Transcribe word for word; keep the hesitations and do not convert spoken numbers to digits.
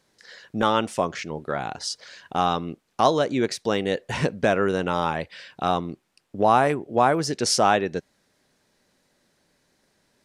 non-functional grass. Um, I'll let you explain it better than I. Um, why, why was it decided that